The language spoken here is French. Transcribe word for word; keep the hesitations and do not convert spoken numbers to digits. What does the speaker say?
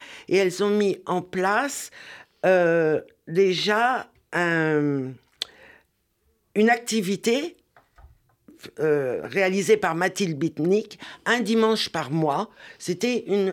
Et elles ont mis en place euh, déjà un, une activité euh, réalisée par Mathilde Bitnik, un dimanche par mois. C'était une